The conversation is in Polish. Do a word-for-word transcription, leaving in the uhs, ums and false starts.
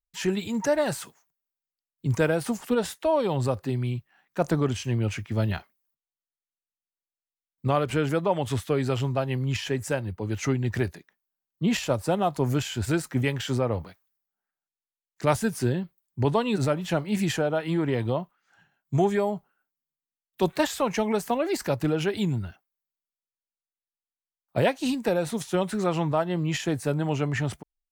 czyli interesów. Interesów, które stoją za tymi kategorycznymi oczekiwaniami. No ale przecież wiadomo, co stoi za żądaniem niższej ceny, powie czujny krytyk. Niższa cena to wyższy zysk, większy zarobek. Klasycy, bo do nich zaliczam i Fischera, i Uriego, mówią, to też są ciągle stanowiska, tyle że inne. A jakich interesów stojących za żądaniem niższej ceny możemy się spodziewać